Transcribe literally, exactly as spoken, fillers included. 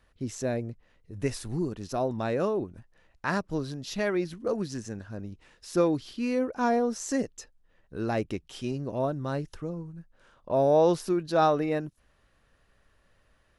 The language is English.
He sang, "This wood is all my own, apples and cherries, roses and honey, so here I'll sit, like a king on my throne, all so jolly and